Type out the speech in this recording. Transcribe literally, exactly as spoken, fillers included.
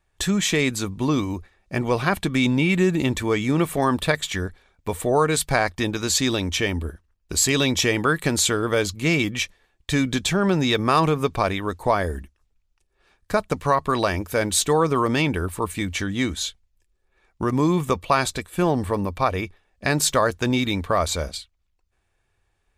two shades of blue and will have to be kneaded into a uniform texture before it is packed into the sealing chamber. The sealing chamber can serve as gauge to determine the amount of the putty required. Cut the proper length and store the remainder for future use. Remove the plastic film from the putty and start the kneading process.